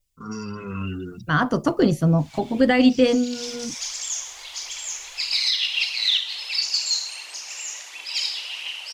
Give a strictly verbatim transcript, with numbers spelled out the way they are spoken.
うーん。まあ、あと特にその広告代理店